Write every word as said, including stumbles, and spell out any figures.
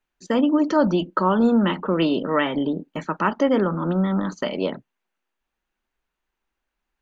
Seguito di Colin McRae Rally e fa parte dell'omonima serie.